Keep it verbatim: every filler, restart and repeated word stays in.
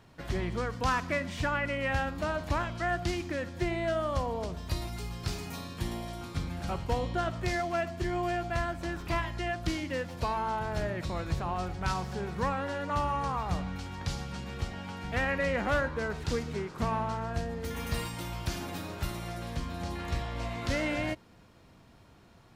Days were black and shiny and the hot breath he could feel. A bolt of fear went through him as his catnip he did spy, for they saw his mouses running off, and he heard their squeaky cry.